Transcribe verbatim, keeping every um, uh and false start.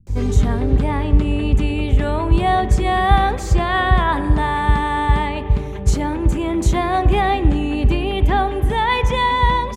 敞开你的荣耀降下来，向天敞开你的同在降